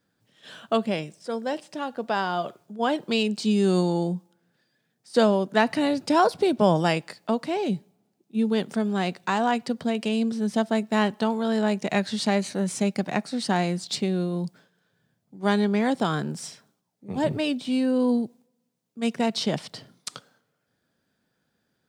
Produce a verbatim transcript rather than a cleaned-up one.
Okay, so let's talk about what made you. So that kind of tells people, like, okay, you went from like, I like to play games and stuff like that, don't really like to exercise for the sake of exercise, to running marathons. Mm-hmm. What made you make that shift?